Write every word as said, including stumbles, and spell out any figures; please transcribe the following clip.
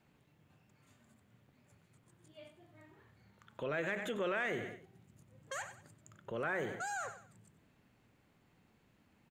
কলাই খাচ্ছ? কলাই কলাই